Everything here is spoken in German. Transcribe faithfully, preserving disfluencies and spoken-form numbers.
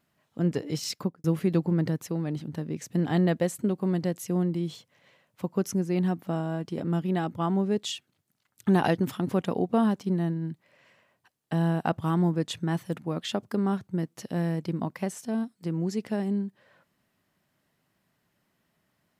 Und ich gucke so viel Dokumentation, wenn ich unterwegs bin. Eine der besten Dokumentationen, die ich vor kurzem gesehen habe, war die Marina Abramovic. In der alten Frankfurter Oper hat die einen äh, Abramovic Method Workshop gemacht mit äh, dem Orchester, den MusikerInnen.